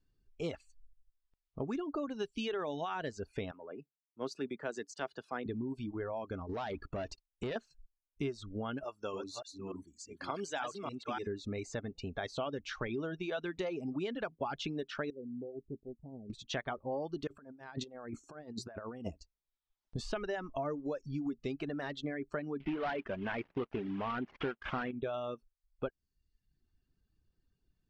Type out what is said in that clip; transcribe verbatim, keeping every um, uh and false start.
If. Well, we don't go to the theater a lot as a family, mostly because it's tough to find a movie we're all going to like, but If is one of those movies. It comes out in theaters May seventeenth. I saw the trailer the other day, and we ended up watching the trailer multiple times to check out all the different imaginary friends that are in it. Some of them are what you would think an imaginary friend would be like, a nice-looking monster, kind of. But